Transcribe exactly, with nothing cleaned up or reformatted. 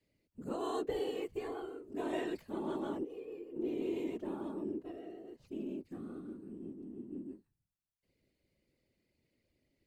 Gobeithio gael canu nid ambell i gan.